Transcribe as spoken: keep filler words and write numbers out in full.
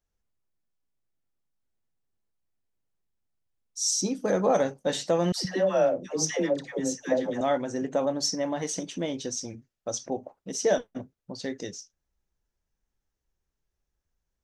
Sim, foi agora. Acho que estava no cinema. Eu não sei, né? Porque a minha cidade é menor, mas ele estava no cinema recentemente, assim, faz pouco. Esse ano, com certeza.